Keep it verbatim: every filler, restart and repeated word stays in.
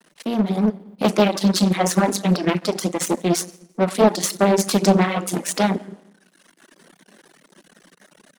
Few if their attention has once been directed to this abuse, will feel disposed to deny its extent.